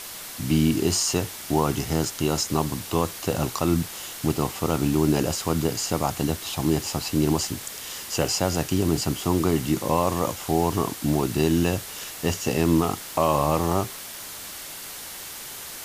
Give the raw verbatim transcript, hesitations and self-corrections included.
بي اس وجهاز قياس نبضات القلب متوفرة باللون الأسود سبعة آلاف وتسعمائة وتسعة وتسعين جنيه مصري. سعر ساعة ذكية من سامسونج جي ار أربعة موديل اس ام ار